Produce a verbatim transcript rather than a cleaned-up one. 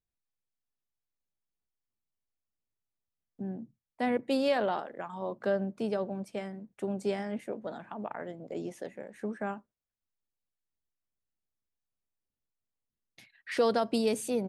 嗯，但是毕业了，然后跟递交工签中间是不能上班的，你的意思是是不是啊？收到毕业信